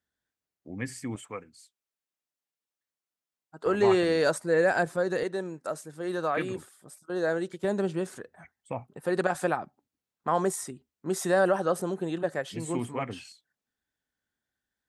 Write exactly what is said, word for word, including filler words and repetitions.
وميسي وسواريز. هتقول أربعة كمان. لي اصل لا الفريق ده قدم، اصل الفريق ده كبروا. ضعيف، اصل الفريق ده امريكي، الكلام ده مش بيفرق. صح. الفريق ده بيعرف يلعب، معه ميسي. ميسي ده الواحد اصلا ممكن يجيب لك عشرين ميسي جون في ماتش. وسواريز.